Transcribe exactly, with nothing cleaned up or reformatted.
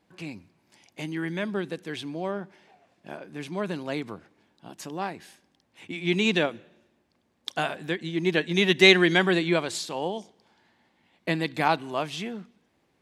working. And you remember that there's more, uh, there's more than labor uh, to life. You, you need a, uh, there, you need a, you need a day to remember that you have a soul, and that God loves you,